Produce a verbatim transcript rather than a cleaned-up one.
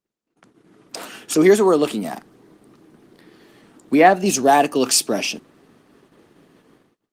So here's what we're looking at. We have these radical expressions.